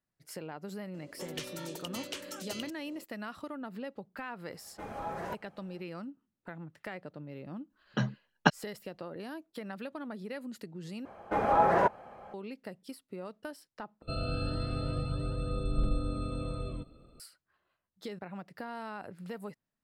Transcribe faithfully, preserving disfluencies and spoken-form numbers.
της Ελλάδος, δεν είναι εξαίρεση η Μύκονος. Για μένα είναι στενάχωρο να βλέπω κάβες εκατομμυρίων, πραγματικά εκατομμυρίων, σε εστιατόρια και να βλέπω να μαγειρεύουν στην κουζίνα πολύ κακής ποιότητας τα... Και πραγματικά δεν βοηθάει